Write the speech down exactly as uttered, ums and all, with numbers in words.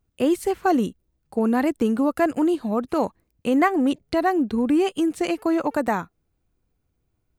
ᱮᱭ ᱥᱮᱯᱷᱟᱞᱤ, ᱠᱳᱱᱟᱨᱮ ᱛᱤᱸᱜᱩ ᱟᱠᱟᱱ ᱩᱱᱤ ᱦᱚᱲ ᱫᱚ ᱮᱱᱟᱝ ᱢᱤᱫ ᱴᱟᱲᱟᱝ ᱫᱷᱩᱨᱤᱭᱟᱹ ᱤᱧ ᱥᱮᱡᱼᱮ ᱠᱚᱭᱚᱜ ᱟᱠᱟᱫᱟ ᱾